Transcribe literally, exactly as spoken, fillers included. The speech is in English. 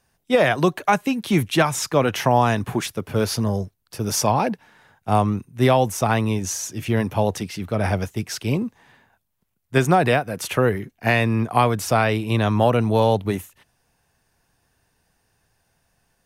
Yeah, look, I think you've just got to try and push the personal to the side. Um, the old saying is, if you're in politics, you've got to have a thick skin. There's no doubt that's true. And I would say in a modern world with